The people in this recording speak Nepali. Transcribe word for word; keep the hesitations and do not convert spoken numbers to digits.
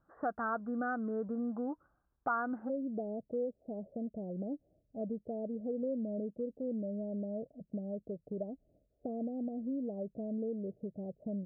शताब्दीमा मेदिङ्गु पाम्हेइबाको शासनकालमा अधिकारीहरूले मणिपुरको नयाँ नाउँ अपनाएको कुरा साना माही लाइकानले लेखेका छन्।